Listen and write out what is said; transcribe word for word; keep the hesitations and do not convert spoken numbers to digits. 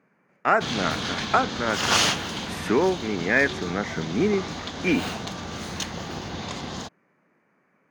Однако, однако, все меняется в нашем мире, и